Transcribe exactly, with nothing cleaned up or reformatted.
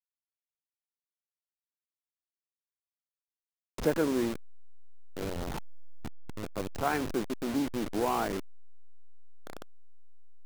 Secondly, uh, at the time that he leaves his wife,